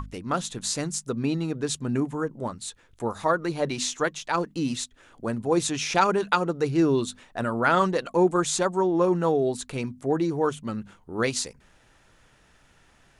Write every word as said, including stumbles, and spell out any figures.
They must have sensed the meaning of this maneuver at once, for hardly had he stretched out east when voices shouted out of the hills, and around and over several low knolls came forty horsemen racing.